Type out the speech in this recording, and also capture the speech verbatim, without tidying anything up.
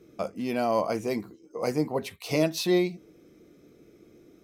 Uh, you know, I think I think what you can't see